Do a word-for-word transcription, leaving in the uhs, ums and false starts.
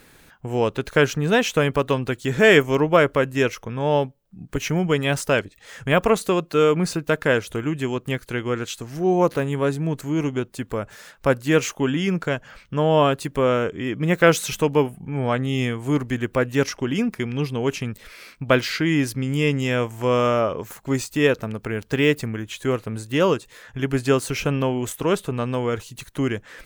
Вот, это, конечно, не значит, что они потом такие, эй, вырубай поддержку, но почему бы не оставить? У меня просто вот э, мысль такая, что люди, вот некоторые говорят, что вот, они возьмут, вырубят, типа, поддержку линка, но, типа, и, мне кажется, чтобы ну, они вырубили поддержку линка, им нужно очень большие изменения в, в квесте, там, например, третьем или четвертом сделать, либо сделать совершенно новое устройство на новой архитектуре,